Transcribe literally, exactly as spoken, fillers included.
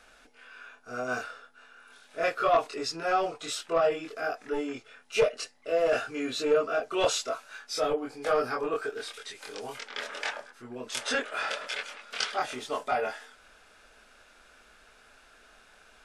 Uh, aircraft is now displayed at the Jet Air Museum at Gloucester, so we can go and have a look at this particular one if we wanted to. Actually, it's not bad.